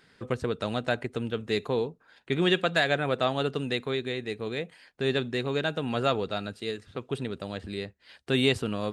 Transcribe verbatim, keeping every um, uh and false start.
ऊपर से बताऊंगा ताकि तुम जब देखो, क्योंकि मुझे पता है अगर मैं बताऊंगा तो तुम देखो ही गए देखोगे। तो ये जब देखोगे ना तो मज़ा बहुत आना चाहिए, सब कुछ नहीं बताऊंगा इसलिए। तो ये सुनो।